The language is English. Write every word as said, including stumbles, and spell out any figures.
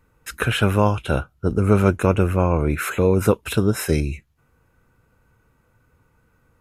It is in Kashiwata that the river Godavari flows up to the sea.